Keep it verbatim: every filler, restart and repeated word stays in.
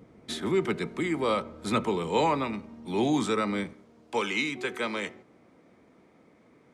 Випити пиво з Наполеоном, лузерами, політиками.